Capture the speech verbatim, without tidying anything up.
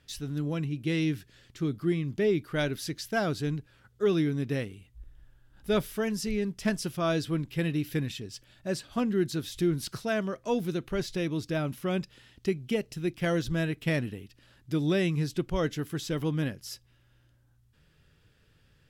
than the one he gave to a Green Bay crowd of six thousand earlier in the day. The frenzy intensifies when Kennedy finishes, as hundreds of students clamor over the press tables down front to get to the charismatic candidate, delaying his departure for several minutes.